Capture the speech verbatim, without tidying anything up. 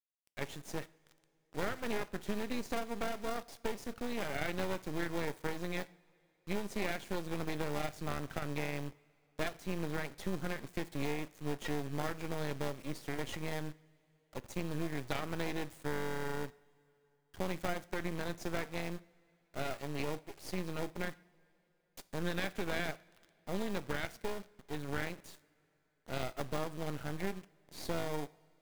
I should say, there aren't many opportunities to have a bad loss, basically. I, I know that's a weird way of phrasing it. U N C Asheville is going to be their last non-con game. That team is ranked two hundred fifty-eighth, which is marginally above Eastern Michigan, a team the Hoosiers dominated for twenty-five, thirty minutes of that game uh, in the op- season opener. And then after that, only Nebraska is ranked uh, above one hundred. So